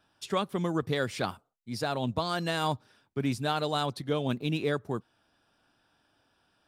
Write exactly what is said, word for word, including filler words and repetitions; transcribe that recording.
struck from a repair shop. He's out on bond now, but he's not allowed to go on any airport